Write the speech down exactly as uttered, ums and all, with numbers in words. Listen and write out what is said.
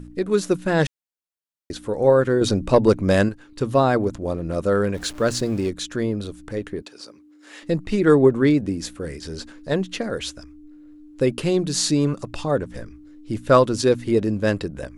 It was the fashion for orators and public men to vie with one another in expressing the extremes of patriotism, and Peter would read these phrases and cherish them. They came to seem a part of him. He felt as if he had invented them,